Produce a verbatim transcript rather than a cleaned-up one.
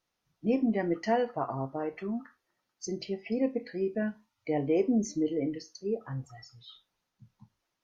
Neben der Metallverarbeitung sind hier viele Betriebe der Lebensmittelindustrie ansässig.